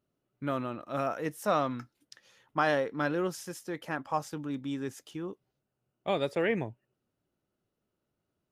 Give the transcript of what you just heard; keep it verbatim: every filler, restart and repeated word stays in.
No, no, no. Uh, it's um, my my little sister can't possibly be this cute. Oh, that's a Rainbow.